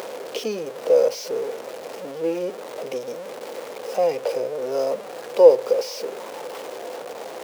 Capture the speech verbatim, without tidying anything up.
记得是 really like the dogs